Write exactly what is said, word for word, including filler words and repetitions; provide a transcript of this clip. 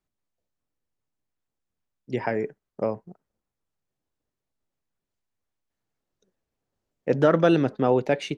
دي حقيقة. اه. الضربة اللي ما تموتكش